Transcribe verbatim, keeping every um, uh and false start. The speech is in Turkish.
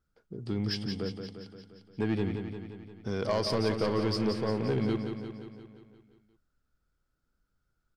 Duymuştum ben. Ne bileyim. E, Alsancak Dalgacı'nda falan ne bileyim.